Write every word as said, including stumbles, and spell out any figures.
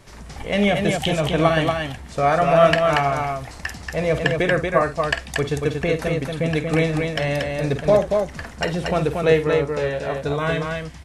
any of any the skin of the, of the lime. lime. So I don't so want, want uh, any of any the bitter, bitter part, part, which is which the pit between, between the green and, and, and the pulp. I just, I want, just the want the flavor, flavor of the, of the lime. lime.